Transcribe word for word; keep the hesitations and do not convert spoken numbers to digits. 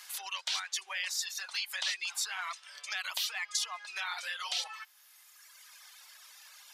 For to blind your asses and leave at any time. Matter of fact, Trump not at all.